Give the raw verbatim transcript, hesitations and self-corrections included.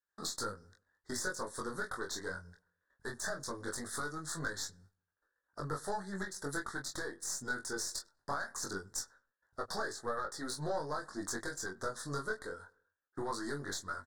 Johnston, he set off for the vicarage again, intent on getting further information, and before he reached the vicarage gates noticed, by accident, a place whereat he was more likely to get it than from the vicar, who was a youngish man.